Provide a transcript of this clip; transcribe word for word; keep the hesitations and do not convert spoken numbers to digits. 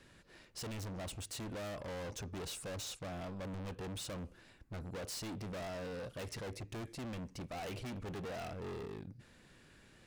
sådan en som Rasmus Tiller og Tobias Foss var, var nogle af dem, som man kunne godt se, de var øh, rigtig, rigtig dygtige, men de var ikke helt på det der øh,